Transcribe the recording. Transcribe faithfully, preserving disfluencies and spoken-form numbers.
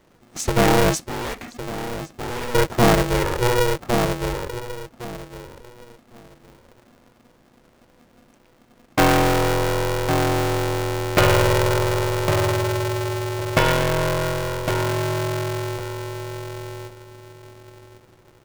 Surveillance back, surveillance back, record again, record again, record again.